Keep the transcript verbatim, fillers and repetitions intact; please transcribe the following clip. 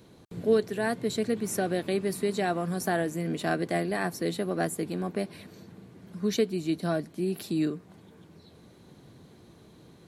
قدرت به شکل بی‌سابقه‌ای به سوی جوانها سرازیر می‌شود به دلیل افزایش وابستگی ما به هوش دیجیتال دی کیو.